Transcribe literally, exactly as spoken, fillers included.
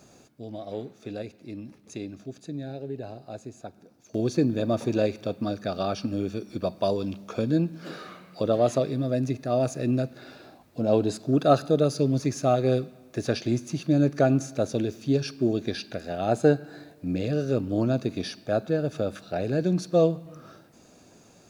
wo wir auch vielleicht in zehn, fünfzehn Jahren, wie der Herr Assis sagt, froh sind, wenn wir vielleicht dort mal Garagenhöfe überbauen können oder was auch immer, wenn sich da was ändert. Und auch das Gutachten oder so, muss ich sagen, das erschließt sich mir nicht ganz. Da soll eine vierspurige Straße mehrere Monate gesperrt werden für Freileitungsbau.